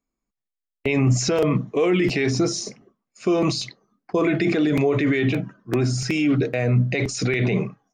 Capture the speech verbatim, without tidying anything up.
In some early cases, films politically motivated received an X rating.